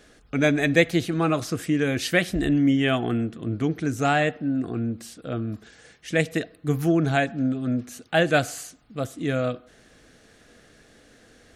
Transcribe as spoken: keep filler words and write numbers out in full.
Und dann entdecke ich immer noch so viele Schwächen in mir und, und dunkle Seiten und ähm, schlechte Gewohnheiten und all das, was ihr